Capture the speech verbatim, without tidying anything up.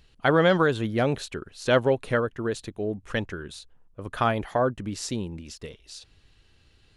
I remember as a youngster several characteristic old printers of a kind hard to be seen these days.